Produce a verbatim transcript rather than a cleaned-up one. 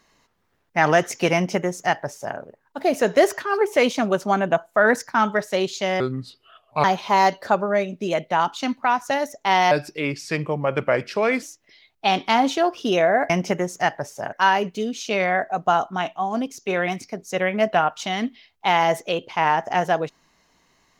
Now let's get into this episode. Okay, so this conversation was one of the first conversations I had covering the adoption process as, as a single mother by choice. And as you'll hear into this episode, I do share about my own experience considering adoption as a path as I was